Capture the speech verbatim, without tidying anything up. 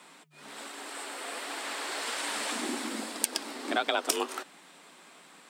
Creo que la tomó.